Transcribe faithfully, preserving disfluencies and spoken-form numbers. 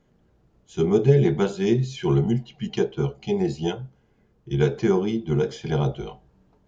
Ce modèle est basé sur le multiplicateur keynésien et la théorie de l'accélérateur.